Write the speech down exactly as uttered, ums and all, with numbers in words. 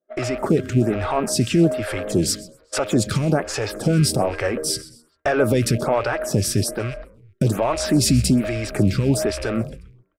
is equipped with enhanced security features such as card access turnstile gates, elevator card access system, advanced C C T V's control system,